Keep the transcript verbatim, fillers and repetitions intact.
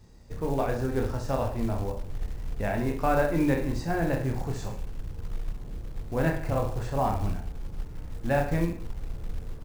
يذكر الله عز وجل خسر فيما هو، يعني قال إن الإنسان لفي خسر ونكر الخسران هنا، لكن